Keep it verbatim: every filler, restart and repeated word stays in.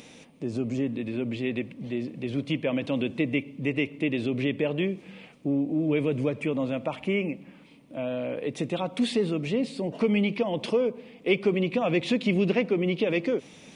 des, objets, des, objets, des, des, des outils permettant de détecter des objets perdus. Où, où est votre voiture dans un parking, euh, et cetera. Tous ces objets sont communicants entre eux et communicants avec ceux qui voudraient communiquer avec eux.